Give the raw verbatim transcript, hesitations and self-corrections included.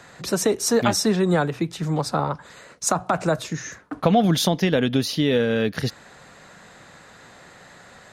Ça, c'est, c'est ouais. assez génial, effectivement, ça, ça patte là-dessus. Comment vous le sentez, là, le dossier euh, Christophe ?